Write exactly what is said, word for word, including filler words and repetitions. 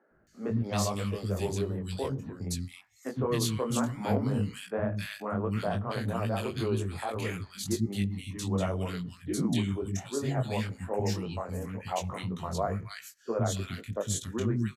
missing out on the things that were really important to me. And so it was from that moment that, when I look back on it now, that was really the catalyst to get me to do what I wanted to do, which was really have more control over the financial outcomes of my life, so that I could start to really